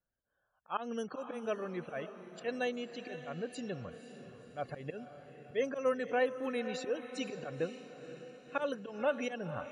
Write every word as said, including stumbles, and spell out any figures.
आं नोंखौ बेंगालरनिफ्राय चेन्नाइनि टिकेट दाननो थिनदोंमोन, नाथाय नों बेंगालरनिफ्राय पुनेनिसो टिकेट दानदों। थाल दंना गैया नोंहा?